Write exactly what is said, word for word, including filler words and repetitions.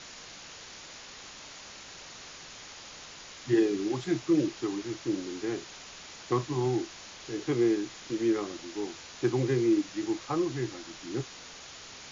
예. 오실 수는 있죠. 오실 수는 있는데 저도 맨 처음에 이민해 와 가지고 제 동생이 미국 산호세에 살거든요.